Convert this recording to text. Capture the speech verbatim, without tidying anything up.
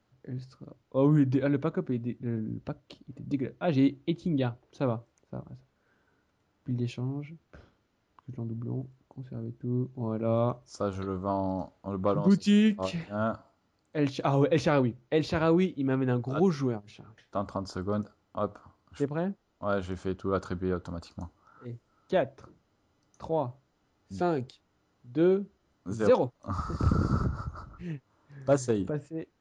Elstra. Oh oui, le, le pack-up est dé... le pack était dégueulasse. Ah, j'ai Etinga, ça va. Ça va. Pile d'échange. En doublon. Conserver tout. Voilà. Ça, je le vends en le balance. Boutique. Ah, El, ah ouais, El Shaarawy. El Shaarawy, il m'amène un gros ah, joueur. Dans trente secondes. Hop. T'es prêt? Ouais, j'ai fait tout attribué automatiquement. Et quatre, trois, cinq, deux, zéro. Passé. Passé.